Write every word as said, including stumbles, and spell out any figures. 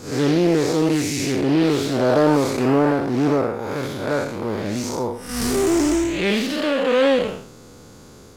genuino seres genuino ciudadano que no han acudido a representar como el hijo. El Instituto Electoral